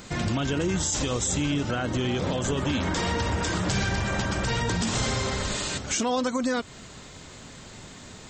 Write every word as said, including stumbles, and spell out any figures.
مجله سیاسی رادیوی آزادی. شنوندگان